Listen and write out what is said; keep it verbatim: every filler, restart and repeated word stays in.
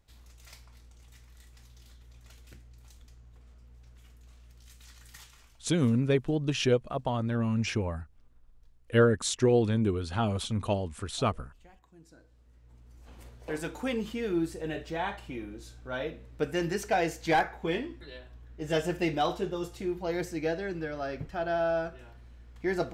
Soon they pulled the ship up on their own shore. Eric strolled into his house and called for supper. There's a Quinn Hughes and a Jack Hughes, right? But then this guy's Jack Quinn? Yeah. It's as if they melted those two players together and they're like, ta-da, yeah. Here's a